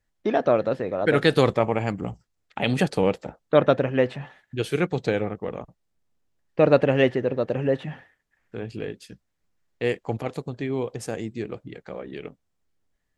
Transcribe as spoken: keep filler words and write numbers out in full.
Y la torta, sí, con la Pero ¿qué torta. torta, por ejemplo? Hay muchas tortas. Torta tres leches. Yo soy repostero, recuerda. Torta tres leches, torta tres leches. Tres leche. Eh, comparto contigo esa ideología, caballero.